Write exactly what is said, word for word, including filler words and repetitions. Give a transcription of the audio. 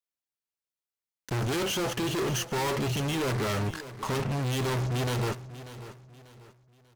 Der wirtschaftliche und sportliche Niedergang konnten jedoch weder das